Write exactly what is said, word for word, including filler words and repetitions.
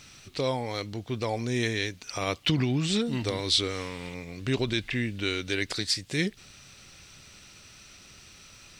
Temps, beaucoup d'années à Toulouse, mmh. dans un bureau d'études d'électricité.